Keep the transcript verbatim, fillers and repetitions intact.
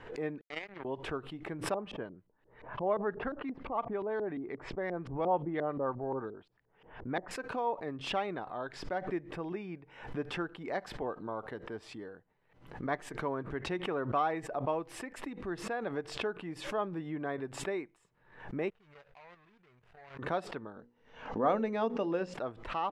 in annual turkey consumption. However, turkey's popularity expands well beyond our borders. Mexico and China are expected to lead the turkey export market this year. Mexico in particular buys about sixty percent of its turkeys from the United States, making it our leading foreign customer. Rounding out the list of top